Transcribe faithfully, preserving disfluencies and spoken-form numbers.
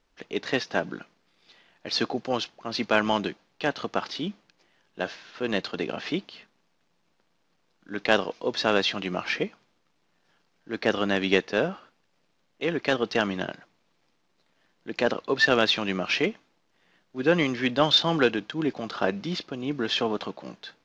est très stable. Elle se compose principalement de quatre parties: la fenêtre des graphiques, le cadre observation du marché, le cadre navigateur et le cadre terminal. Le cadre observation du marché vous donne une vue d'ensemble de tous les contrats disponibles sur votre compte.